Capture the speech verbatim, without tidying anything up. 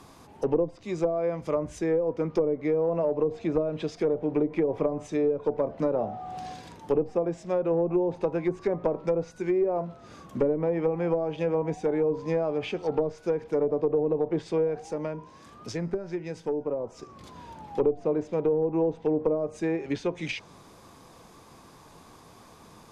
Obrovský zájem Francie o tento region a obrovský zájem České republiky o Francii jako partnera. Podepsali jsme dohodu o strategickém partnerství a bereme ji velmi vážně, velmi seriózně a ve všech oblastech, které tato dohoda popisuje, chceme zintenzivnit spolupráci. Podepsali jsme dohodu o spolupráci vysokých škol.